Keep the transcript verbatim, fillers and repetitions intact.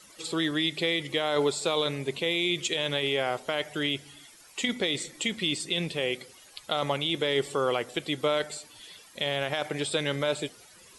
Three reed cage guy was selling the cage and a uh, factory two-piece two-piece intake um, on eBay for like fifty bucks, and I happened to just send him a message.